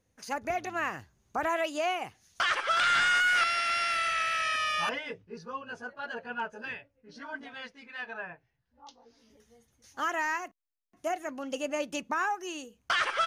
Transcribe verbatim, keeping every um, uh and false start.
सपेट में पड़ा रहिए। भाई इस बहू ने सरपादर करना चले शिवुंडी बेइज्जती क्या कर रहा है? अरे तेरे से बुंडी की बेइज्जती पाओगी।